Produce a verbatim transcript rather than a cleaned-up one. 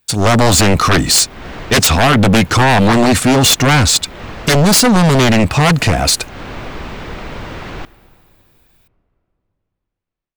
levels increase. It's hard to be calm when we feel stressed. In this illuminating podcast,